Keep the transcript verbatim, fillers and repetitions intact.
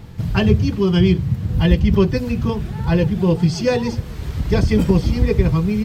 al equipo de Memir, al equipo técnico, al equipo de oficiales que hacen posible que la familia